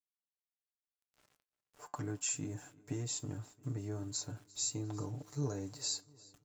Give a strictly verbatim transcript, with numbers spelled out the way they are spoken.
включи песню бейонсе сингл ледис